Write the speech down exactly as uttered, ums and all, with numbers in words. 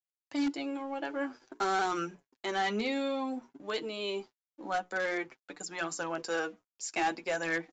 painting or whatever. Um, and I knew Whitney Leopard because we also went to SCAD together,